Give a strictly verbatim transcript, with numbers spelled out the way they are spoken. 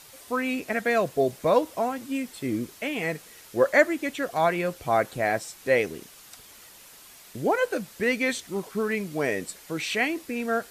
free and available both on YouTube and wherever you get your audio podcasts daily. One of the biggest recruiting wins for Shane Beamer